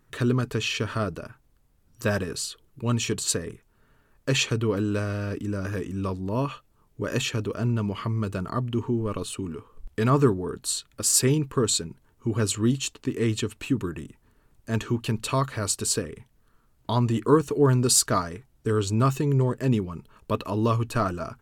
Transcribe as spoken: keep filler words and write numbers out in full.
kalimat al-shahada. That is, one should say, Ashhadu an la ilaha illallah wa ashhadu anna Muhammadan abduhu wa rasuluh. In other words, a sane person who has reached the age of puberty and who can talk has to say, on the earth or in the sky, there is nothing nor anyone but Allah Ta'ala,